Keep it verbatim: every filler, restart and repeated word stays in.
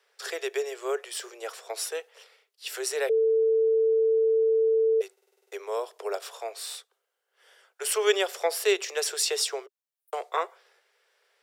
Les bénévoles du Souvenir français qui faisaient la des morts pour la France. Le Souvenir français est une association cent un